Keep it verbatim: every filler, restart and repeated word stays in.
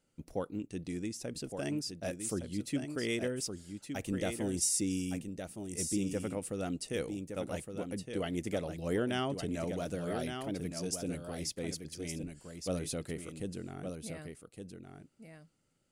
important to do these types of things uh, for YouTube creators. For YouTube I can creators, definitely see I can definitely it being difficult for them too. Being difficult like, for them too. Do I need to get a lawyer now to know whether I kind of exist in a gray space between whether it's okay for kids or not? Whether it's okay for kids or not? Yeah.